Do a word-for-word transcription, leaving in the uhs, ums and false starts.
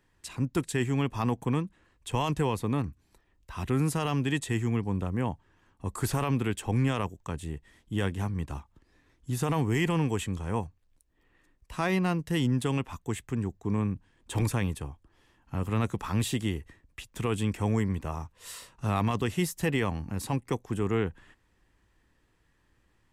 잔뜩 제 흉을 봐놓고는 저한테 와서는 다른 사람들이 제 흉을 본다며 그 사람들을 정리하라고까지 이야기합니다. 이 사람 왜 이러는 것인가요? 타인한테 인정을 받고 싶은 욕구는 정상이죠. 아, 그러나 그 방식이 비틀어진 경우입니다. 아, 아마도 히스테리형 성격 구조를